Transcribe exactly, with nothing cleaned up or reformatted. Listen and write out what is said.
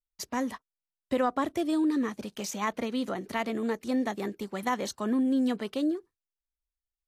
espalda. Pero aparte de una madre que se ha atrevido a entrar en una tienda de antigüedades con un niño pequeño,